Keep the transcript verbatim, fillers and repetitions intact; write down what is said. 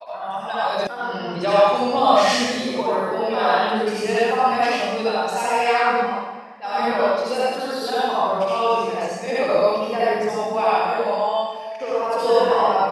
然后还有像比较空旷的湿地或者公园，就直接放开绳子往下压着跑。然后那种就在就是随便跑的时候超级开心，因为狗狗平时在这种户外，而且狗狗就是它做的好了，